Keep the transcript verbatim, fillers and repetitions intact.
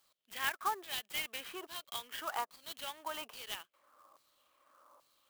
ঝাড়খণ্ড রাজ্যের বেশিরভাগ অংশ এখনো জঙ্গলে ঘেরা।